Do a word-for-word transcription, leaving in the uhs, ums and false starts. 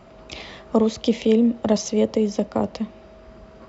русский фильм рассветы и закаты